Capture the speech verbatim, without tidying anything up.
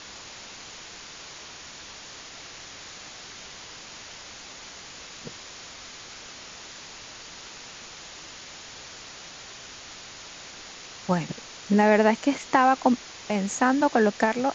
Bueno, la verdad es que estaba com- pensando colocarlo